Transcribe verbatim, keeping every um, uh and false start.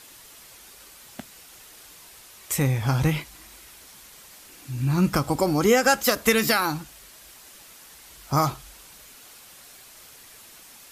ってあれ、なんかここ盛り上がっちゃってるじゃん。あ、